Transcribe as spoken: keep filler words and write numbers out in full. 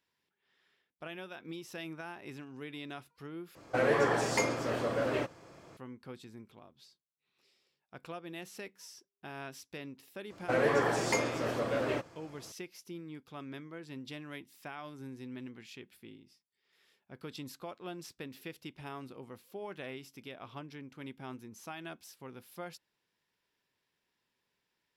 But I know that me saying that isn't really enough proof from coaches and clubs. A club in Essex uh, spent thirty pounds over sixteen new club members and generate thousands in membership fees. A coach in Scotland spent fifty pounds over four days to get one hundred twenty pounds in sign-ups for the first